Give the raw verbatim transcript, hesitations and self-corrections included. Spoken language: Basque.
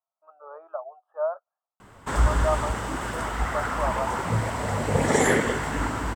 munduei laguntzea emanda maizkitzen bukatu abatu.